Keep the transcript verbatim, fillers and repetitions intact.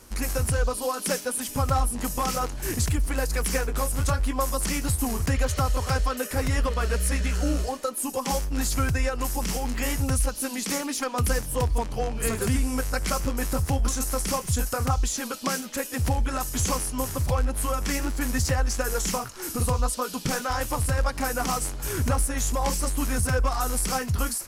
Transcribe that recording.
Klingt dann selber so, als hätte er sich paar Nasen geballert. Ich kiff vielleicht ganz gerne Cosmo Junkie, Mann, was redest du? Digga, start doch einfach ne Karriere bei der C D U. Und dann zu behaupten, ich würde ja nur von Drogen reden, ist halt ziemlich dämlich, wenn man selbst so von Drogen redet. Verfliegen mit ner Klappe, metaphorisch ist das Top-Shit. Dann hab ich hier mit meinem Track den Vogel abgeschossen. Und ne Freundin zu erwähnen, finde ich ehrlich leider schwach. Besonders weil du Penner einfach selber keine hast. Lasse ich mal aus, dass du dir selber alles reindrückst.